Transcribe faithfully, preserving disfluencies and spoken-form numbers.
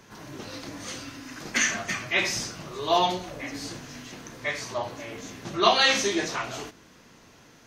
x log x，x log a，log a 是一个常数。